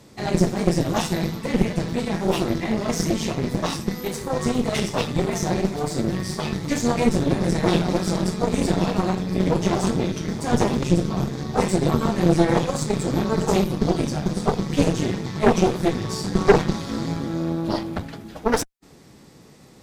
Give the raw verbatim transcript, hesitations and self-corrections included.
L A to Vegas in a Mustang, then hit the bigger Hawaii and N Y C shopping fest. It's fourteen days of U S A awesomeness. Just log into the members area on our website or use our mobile app for your chance to win. Terms and conditions apply. Go to the online members area or speak to a member of the team for more details. P G, Enjoy Fitness.